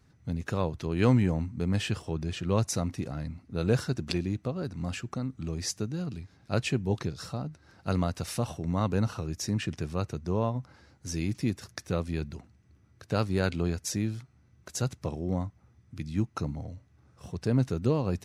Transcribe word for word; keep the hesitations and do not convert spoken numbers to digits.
ונקרא אותו יום יום במשך חודש, לא עצמתי עין, ללכת בלי להיפרד, משהו כאן לא הסתדר לי. עד שבוקר אחד, על מעטפה חומה בין החריצים של תיבת הדואר, זיהיתי את כתב ידו. כתב יד לא יציב, קצת פרוע, בדיוק כמוהו. חותמת הדואר הייתה